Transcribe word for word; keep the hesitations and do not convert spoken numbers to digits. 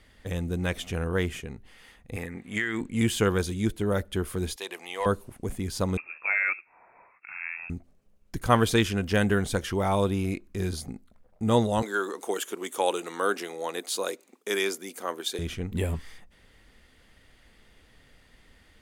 and the next generation. And you you serve as a youth director for the state of New York with the Assembly. The conversation of gender and sexuality is no longer, of course, could we call it an emerging one. It's like it is the conversation. Yeah.